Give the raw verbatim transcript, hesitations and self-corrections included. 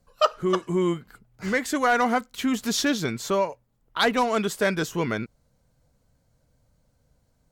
who who makes it where I don't have to choose decisions. So I don't understand this woman.